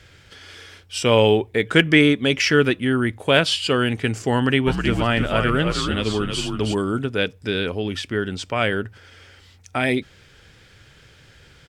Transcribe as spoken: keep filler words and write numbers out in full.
So it could be make sure that your requests are in conformity with divine, with divine utterance, utterance, in other words, in other words, the word that the Holy Spirit inspired. I